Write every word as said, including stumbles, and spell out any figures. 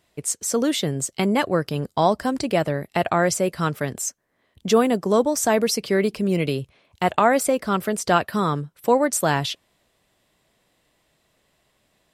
solutions, and networking all come together at R S A Conference. Join a global cybersecurity community at rsaconference.com forward slash